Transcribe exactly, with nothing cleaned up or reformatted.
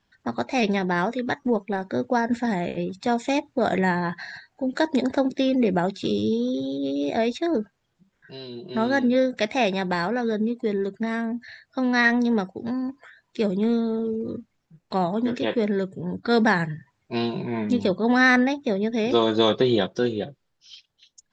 Và có thẻ nhà báo thì bắt buộc là cơ quan phải cho phép gọi là cung cấp những thông tin để báo chí ấy chứ. Ừ, Nó gần ừ. như cái thẻ nhà báo là gần như quyền lực ngang, không ngang nhưng mà cũng kiểu như có những cái quyền lực cơ bản Ừ, như ừ. kiểu công an đấy, kiểu như thế. Rồi rồi tôi hiểu tôi hiểu.